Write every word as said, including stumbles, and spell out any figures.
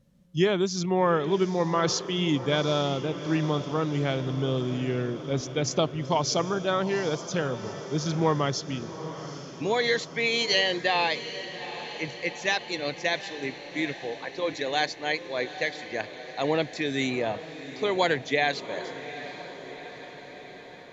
Yeah, this is more a little bit more my speed. That uh, that three-month run we had in the middle of the year, that's that stuff you call summer down here, that's terrible. This is more my speed. More your speed, and uh, it's it's you know it's absolutely beautiful. I told you last night when I texted you, I went up to the uh, Clearwater Jazz Fest.